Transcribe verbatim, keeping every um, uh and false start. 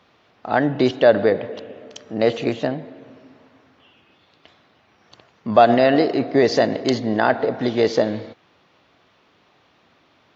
undisturbed. Next question. Bernoulli equation is not application.